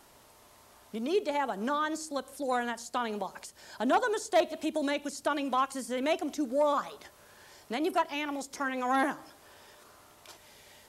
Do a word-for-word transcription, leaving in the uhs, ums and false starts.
You need to have a non-slip floor in that stunning box. Another mistake that people make with stunning boxes is they make them too wide. And then you've got animals turning around.